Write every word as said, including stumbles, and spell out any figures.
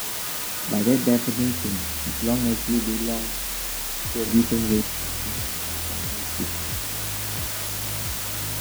By that definition, as long as you belong to a different race,